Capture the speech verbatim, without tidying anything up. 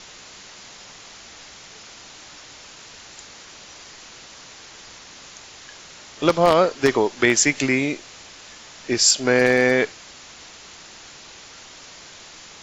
मतलब हाँ देखो बेसिकली इसमें